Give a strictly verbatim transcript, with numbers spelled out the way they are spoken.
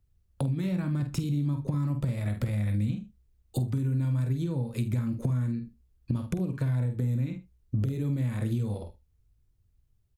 Omera matidi ma kwano perepere-ni obedo namba aryo i gang kwan ma pol kare bene bedo me aryo.